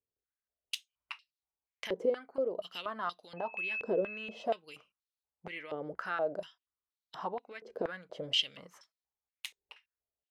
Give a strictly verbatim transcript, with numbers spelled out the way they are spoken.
Tatenkuru akaba nakunda kurya karo n'ishabwe buri rwamukaaga ahabw'okuba kikaba nikimushemeza.